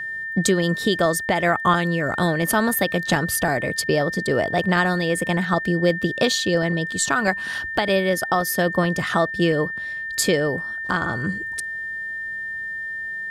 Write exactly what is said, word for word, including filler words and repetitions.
doing Kegels better on your own. It's almost like a jump starter to be able to do it. Like, not only is it going to help you with the issue and make you stronger, but it is also going to help you to um,